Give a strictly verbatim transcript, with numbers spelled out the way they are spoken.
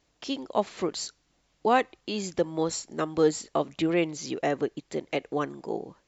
King of fruits what is the most numbers of durians you ever eaten at one go